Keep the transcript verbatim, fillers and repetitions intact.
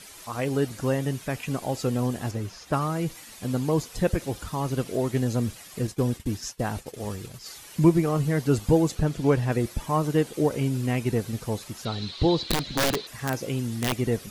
eyelid gland infection, also known as a stye, and the most typical causative organism is going to be Staph aureus. Moving on here, does bullous pemphigoid have a positive or a negative Nikolsky sign? Bullous pemphigoid has a negative